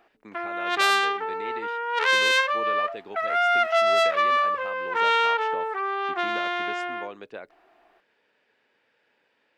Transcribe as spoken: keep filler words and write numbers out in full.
Canal Grande in Venedig. Genutzt wurde laut der Gruppe Extinction Rebellion ein harmloser Farbstoff. Die Klimaaktivisten wollen mit der Ak